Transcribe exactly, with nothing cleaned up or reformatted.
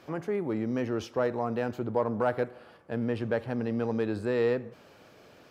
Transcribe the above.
Geometry, where you measure a straight line down through the bottom bracket and measure back how many millimetres there.